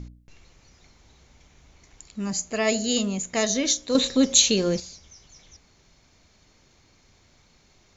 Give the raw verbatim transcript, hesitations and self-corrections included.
Настроение, скажи, что случилось.